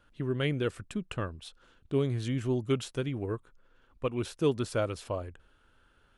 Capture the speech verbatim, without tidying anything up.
He remained there for two terms, doing his usual good steady work, but was still dissatisfied.